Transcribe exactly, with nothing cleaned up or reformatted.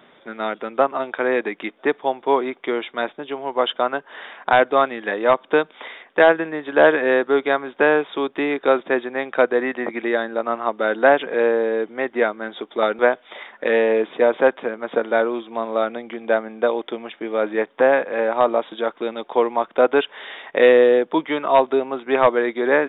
ardından Ankara'ya da gitti. Pompeo ilk görüşmesini Cumhurbaşkanı Erdoğan ile yaptı. Değerli dinleyiciler, bölgemizde Suudi gazetecinin kaderiyle ilgili yayınlanan haberler medya mensupları ve siyaset meseleleri uzmanlarının gündeminde oturmuş bir vaziyette hala sıcaklığını korumaktadır. Bugün aldığımız bir habere göre